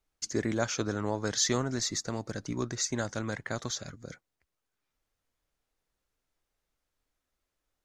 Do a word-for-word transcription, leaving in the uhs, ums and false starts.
Esiste il rilascio della nuova versione del sistema operativo destinata al mercato server.